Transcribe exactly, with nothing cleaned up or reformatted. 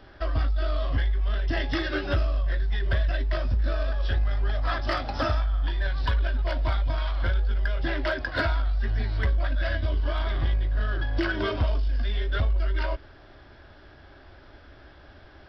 Can't get enough. And just get mad, they bust a cut. Check my rep, I drop the top. Lean down the Chevy, let the four five pop. Pedal to the metal, can't wait for cops. sixteen switch, one thing goes wrong. Hitting the curve, three wheel motion. See it double, drink it up.